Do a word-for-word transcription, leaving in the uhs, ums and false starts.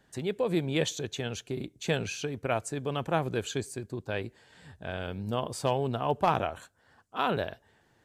Nie powiem jeszcze ciężkiej, cięższej pracy, bo naprawdę wszyscy tutaj no, są na oparach. Ale